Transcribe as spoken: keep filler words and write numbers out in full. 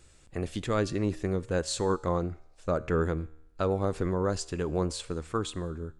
And if he tries anything of that sort on, thought Durham, I will have him arrested at once for the first murder,